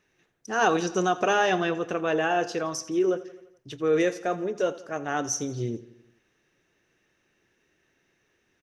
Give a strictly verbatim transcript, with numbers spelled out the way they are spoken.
Ah, hoje eu tô na praia, amanhã eu vou trabalhar, tirar uns pila. Tipo, eu ia ficar muito atucanado, assim, de.